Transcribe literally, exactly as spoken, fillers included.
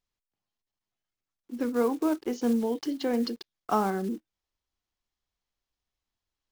The robot is a multi-jointed arm.